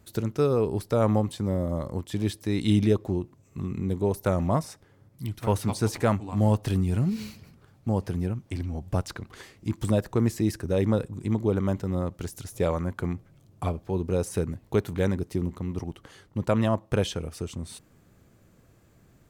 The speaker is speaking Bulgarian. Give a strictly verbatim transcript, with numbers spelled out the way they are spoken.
сутринта оставя момче на училище или ако не го оставям аз, това съм се си казвам, мога да тренирам, мога да тренирам или мога да бачкам. И познайте кое ми се иска. Да, има, има го елемента на пристрастяване към абе, по-добре да седне, което влияе негативно към другото. Но там няма прешера всъщност.